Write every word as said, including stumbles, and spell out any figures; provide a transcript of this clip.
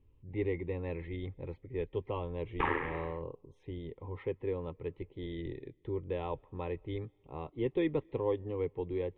Direct Energy, respektíve Total Energy uh, si ho šetril na preteky Tour des Alpes Maritimes. Uh, je to iba trojdňové podujatie,